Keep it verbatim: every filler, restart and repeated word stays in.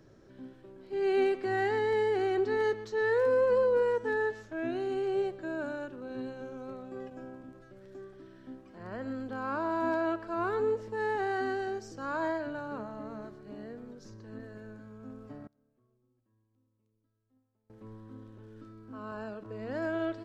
He gained it too with a free goodwill, and I'll confess I love him still. I'll build